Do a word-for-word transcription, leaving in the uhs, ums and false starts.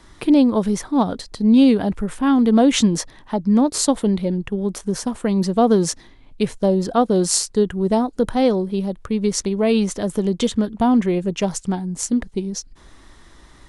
quickening of his heart to new and profound emotions had not softened him towards the sufferings of others, if those others stood without the pale he had previously raised as the legitimate boundary of a just man's sympathies.